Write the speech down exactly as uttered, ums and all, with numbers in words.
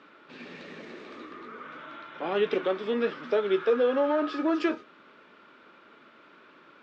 Ah, hay otro canto donde me está gritando. No manches, one shot.